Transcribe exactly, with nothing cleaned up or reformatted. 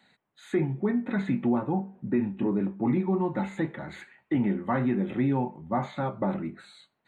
Se encuentra situado dentro del polígono das Secas, en el valle del río Vaza Barris.